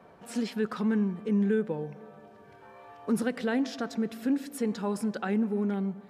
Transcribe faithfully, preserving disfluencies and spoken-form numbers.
Herzlich willkommen in Löbau, unserer Kleinstadt mit fünfzehntausend Einwohnern,